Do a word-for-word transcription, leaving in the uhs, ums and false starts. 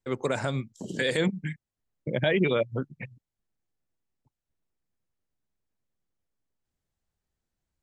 الكوره اهم. فاهم. ايوه.